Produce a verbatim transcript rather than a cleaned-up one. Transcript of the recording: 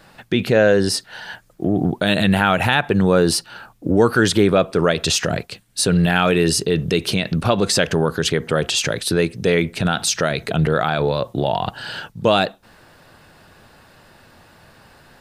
because and how it happened was workers gave up the right to strike. So now it is it, they can't. The public sector workers gave up the right to strike, so they they cannot strike under Iowa law. But